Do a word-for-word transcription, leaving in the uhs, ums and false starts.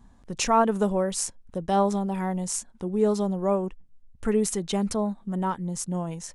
The trot of the horse, the bells on the harness, the wheels on the road, produced a gentle, monotonous noise.